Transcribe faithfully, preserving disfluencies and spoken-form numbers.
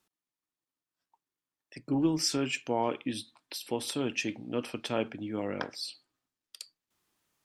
The Google search bar is for searching, not for typing U R Ls.